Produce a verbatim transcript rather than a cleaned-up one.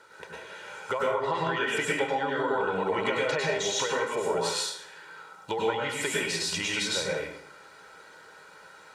God, we're hungry to feed upon your word, Lord. We've got a table spread before us. Lord, may you feed us in Jesus' name.